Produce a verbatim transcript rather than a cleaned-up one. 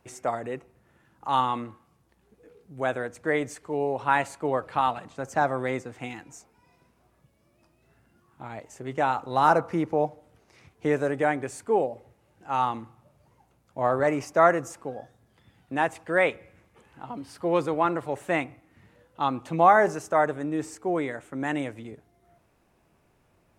started, um, whether it's grade school, high school, or college. Let's have a raise of hands. All right, so we got a lot of people here that are going to school um, or already started school, and that's great. Um, school is a wonderful thing. Um, tomorrow is the start of a new school year for many of you.